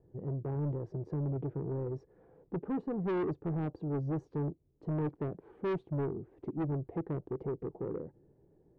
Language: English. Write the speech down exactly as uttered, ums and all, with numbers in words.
and bind us in so many different ways. The person who is perhaps resistant to make that first move, to even pick up the tape recorder,